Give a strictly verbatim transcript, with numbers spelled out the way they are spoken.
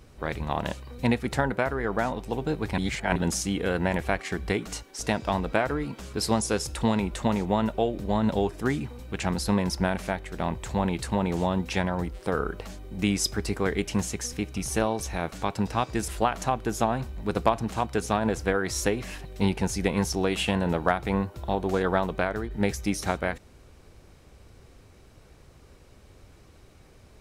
writing on it. And if we turn the battery around a little bit, we can even see a manufacturer date stamped on the battery. This one says twenty twenty-one oh one oh three, which I'm assuming is manufactured on twenty twenty-one January third. These particular eighteen six fifty cells have bottom top is flat top design. With the bottom top design, it's very safe, and you can see the insulation and the wrapping all the way around the battery. It makes these type of